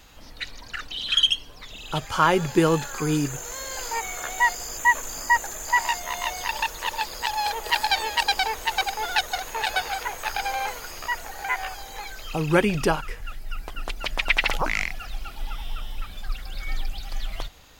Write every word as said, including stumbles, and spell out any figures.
A pied-billed grebe. A ruddy duck.